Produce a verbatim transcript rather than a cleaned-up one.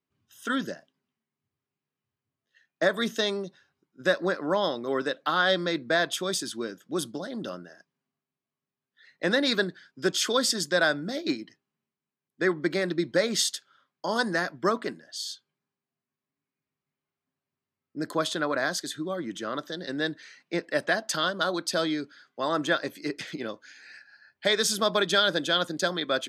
through that. Everything that went wrong or that I made bad choices with was blamed on that. And then even the choices that I made, they began to be based on that brokenness. And the question I would ask is, who are you, Jonathan? And then it, at that time, I would tell you, well, I'm John, if it, you know, hey, this is my buddy Jonathan. Jonathan, tell me about